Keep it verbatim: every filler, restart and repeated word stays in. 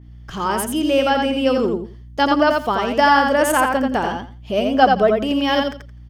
ಖಾಸಗಿ ಲೇವಾದೇವಿಯವ್ರು ತಮಗ ಫಾಯಿದಾ ಆದ್ರ ಸಾಕಂತ ಹೆಂಗ ಬಡ್ಡಿ ಮ್ಯಾಲ್